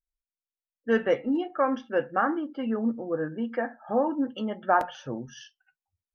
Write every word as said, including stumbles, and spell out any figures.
De byienkomst wurdt moandeitejûn oer in wike holden yn it doarpshûs.